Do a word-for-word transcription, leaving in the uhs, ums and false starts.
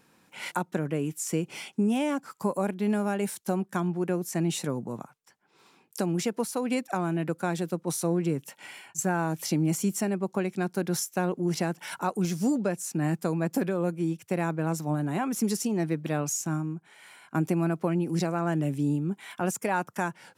a prodejci nějak koordinovali v tom, kam budou ceny šroubovat. To může posoudit, ale nedokáže to posoudit za tři měsíce nebo kolik na to dostal úřad a už vůbec ne tou metodologií, která byla zvolena. Já myslím, že si ji nevybral sám antimonopolní úřad, ale nevím. Ale zkrátka